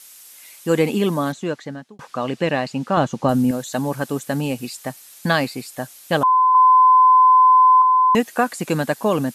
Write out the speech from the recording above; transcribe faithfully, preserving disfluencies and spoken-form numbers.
joiden ilmaan syöksemä tuhka oli peräisin kaasukammioissa murhatuista miehistä, naisista ja la- Nyt kaksikymmentäkolme